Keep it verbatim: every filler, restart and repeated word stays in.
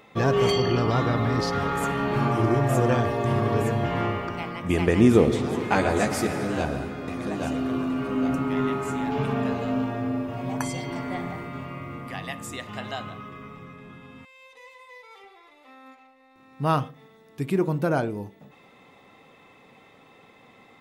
Por la vaga mesa, ningún oral, no veremos nunca. Bienvenidos a Galaxia Escaldada. Galaxia Escaldada. Galaxia Escaldada. Ma, te quiero contar algo.